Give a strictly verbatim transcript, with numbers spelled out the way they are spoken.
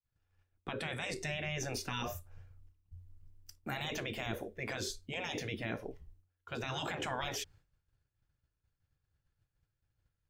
But dude, these D Ds and stuff, they need to be careful, because you need to be careful, because they're looking to wrench